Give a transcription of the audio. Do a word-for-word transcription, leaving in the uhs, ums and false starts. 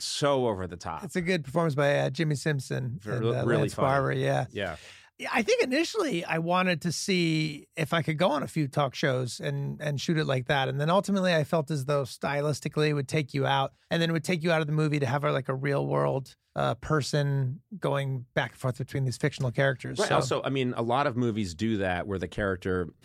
so over the top. It's a good performance by uh, Jimmy Simpson and uh, really Lance funny. Barber. Yeah, yeah. I think initially I wanted to see if I could go on a few talk shows and and shoot it like that. And then ultimately I felt as though stylistically it would take you out, and then it would take you out of the movie to have a, like a real world uh, person going back and forth between these fictional characters. Right. So. Also, I mean, a lot of movies do that where the character